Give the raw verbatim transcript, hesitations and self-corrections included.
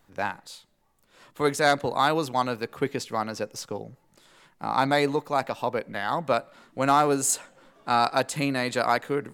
that. For example, I was one of the quickest runners at the school. Uh, I may look like a hobbit now, but when I was uh, a teenager, I could